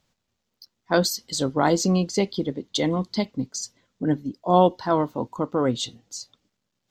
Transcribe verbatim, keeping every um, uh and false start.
House is a rising executive at General Technics, one of the all-powerful corporations.